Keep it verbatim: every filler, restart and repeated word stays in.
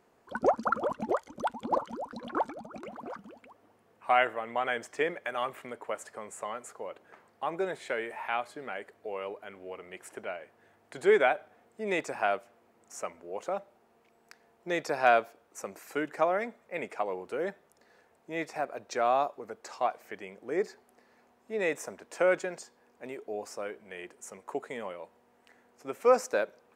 Hi everyone, my name's Tim and I'm from the Questacon Science Squad. I'm going to show you how to make oil and water mix today. To do that, you need to have some water, you need to have some food colouring, any colour will do, you need to have a jar with a tight fitting lid, you need some detergent, and you also need some cooking oil. So the first step